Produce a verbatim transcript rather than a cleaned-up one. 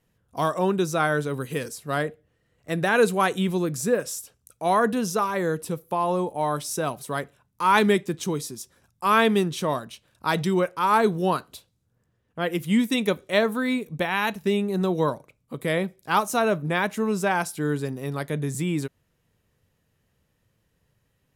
our own desires over his, right? And that is why evil exists. Our desire to follow ourselves, right? I make the choices. I'm in charge. I do what I want, right? If you think of every bad thing in the world, okay, outside of natural disasters and, and like a disease,